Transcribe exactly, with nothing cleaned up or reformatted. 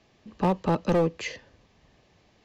папа роч